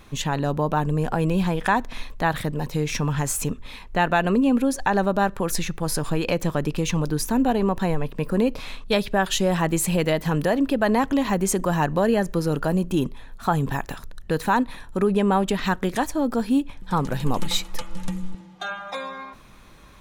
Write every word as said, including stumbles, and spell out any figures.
انشالله با برنامه آینه حقیقت در خدمت شما هستیم. در برنامه امروز علاوه بر پرسش و پاسخ‌های اعتقادی که شما دوستان برای ما پیامک میکنید، یک بخش حدیث هدایت هم داریم که به نقل حدیث گوهرباری از بزرگان دین خواهیم پرداخت. لطفاً روی موج حقیقت و آگاهی همراه ما باشید.